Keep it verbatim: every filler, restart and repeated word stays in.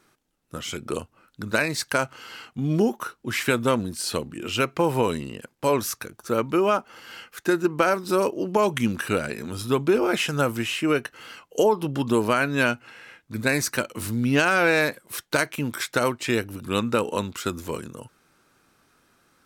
naszego Gdańska, mógł uświadomić sobie, że po wojnie Polska, która była wtedy bardzo ubogim krajem, zdobyła się na wysiłek odbudowania Gdańska w miarę w takim kształcie, jak wyglądał on przed wojną.